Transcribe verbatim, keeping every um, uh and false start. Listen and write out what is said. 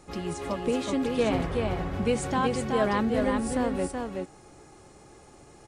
For patient care, they started their ambulance service.